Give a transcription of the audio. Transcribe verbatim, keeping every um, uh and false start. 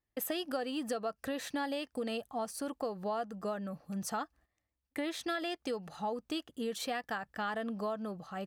त्यसैगरी जब कृष्णले कुनै असुरको वध गर्नुहुन्छ, कृष्णले त्यो भौतिक ईर्ष्याका कारण गर्नुभएको